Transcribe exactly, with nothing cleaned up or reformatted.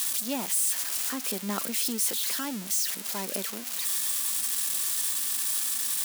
Yes, I could not refuse such kindness, replied Edward.